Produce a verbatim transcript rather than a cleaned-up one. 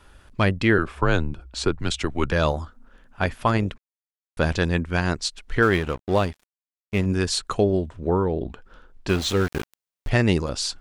"My dear friend," said Mister Waddell, "I find that an advanced period of life, in this cold world, deserted, penniless,